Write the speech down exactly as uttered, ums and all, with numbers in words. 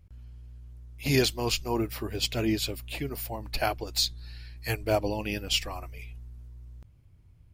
He is most noted for his studies of cuneiform tablets and Babylonian astronomy.